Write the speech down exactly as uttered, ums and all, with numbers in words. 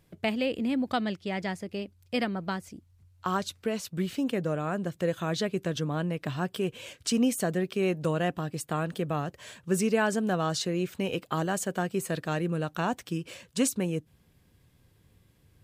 पहले इन्हें मुकम्मल किया जा सके। इरम अब्बासी। आज प्रेस ब्रीफिंग के दौरान दफ्तर खारजा के तर्जुमान ने कहा कि चीनी सदर के दौरा पाकिस्तान के बाद वज़ीर आज़म नवाज शरीफ ने एक आला सतह की सरकारी मुलाकात की जिसमें ये